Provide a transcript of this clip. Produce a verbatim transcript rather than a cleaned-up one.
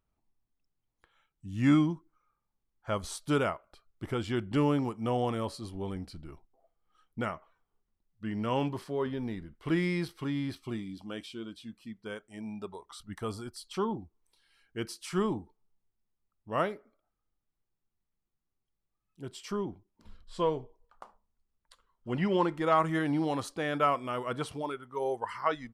You have stood out because you're doing what no one else is willing to do. Now, be known before you're needed. Please, please, please make sure that you keep that in the books because it's true. It's true, right? It's true. So when you want to get out here and you want to stand out, and I, I just wanted to go over how you